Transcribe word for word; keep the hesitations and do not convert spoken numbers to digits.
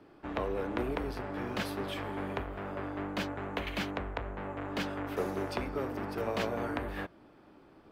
All I need is a peaceful dream from the deep of the dark.